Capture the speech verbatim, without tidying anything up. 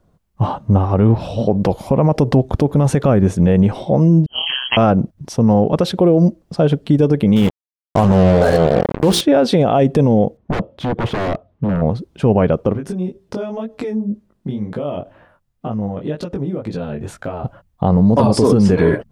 あ、なるほど。これはまた独特な世界ですね。日本あ、その、私これを最初聞いたときに、あの、ロシア人相手の中古車の商売だったら別に富山県民が、あの、やっちゃってもいいわけじゃないですか。あの、もともと住んでる